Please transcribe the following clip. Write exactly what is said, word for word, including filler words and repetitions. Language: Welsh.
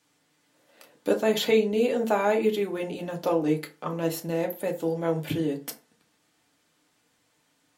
Byddai rheini yn dda i rywun i Nadolig a wnaeth neb feddwl mewn pryd.